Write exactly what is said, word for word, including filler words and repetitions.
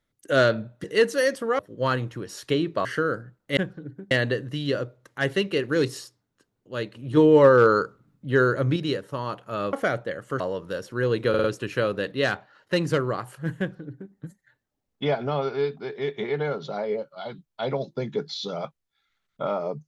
Uh, it's it's rough wanting to escape, I'm sure, and, and the uh, I think it really like your your immediate thought of rough out there for all of this really goes to show that yeah, things are rough. Yeah, no, it, it it is. I I I don't think it's uh, uh,